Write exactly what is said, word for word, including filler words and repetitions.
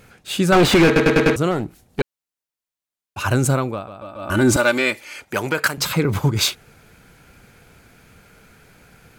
시상식에서는 바른 사람과 아는 사람의 명백한 차이를 보고 계십니다.